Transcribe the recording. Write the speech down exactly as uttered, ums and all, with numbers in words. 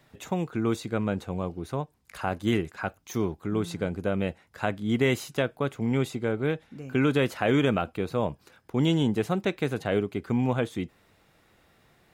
총 근로시간만 정하고서 각일, 각주 근로시간, 음. 그다음에 각 일의 시작과 종료 시각을 네. 근로자의 자율에 맡겨서 본인이 이제 선택해서 자유롭게 근무할 수 있.